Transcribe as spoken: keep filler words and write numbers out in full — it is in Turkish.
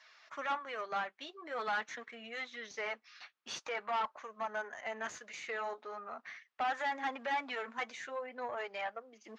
kuramıyorlar, bilmiyorlar çünkü yüz yüze işte bağ kurmanın nasıl bir şey olduğunu. Bazen hani ben diyorum hadi şu oyunu oynayalım, bizim